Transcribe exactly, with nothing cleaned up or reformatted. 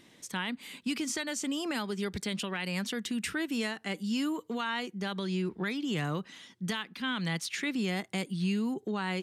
time, you can send us an email with your potential right answer to trivia at U Y W radio dot com. That's trivia at U Y